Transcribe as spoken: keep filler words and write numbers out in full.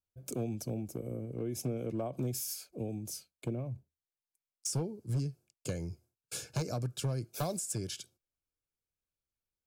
und, und äh, unseren Erlebnissen und genau. So wie gang. Hey, aber Troy, ganz zuerst,